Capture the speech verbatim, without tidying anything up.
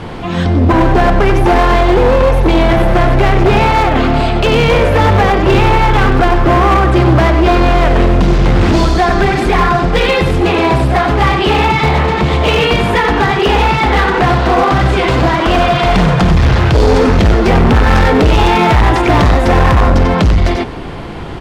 Будто бы взяли с места в карьер, и за барьером проходим барьер. Будто бы взял ты с места в карьер, и за барьером проходишь барьер. Утром я маме рассказал.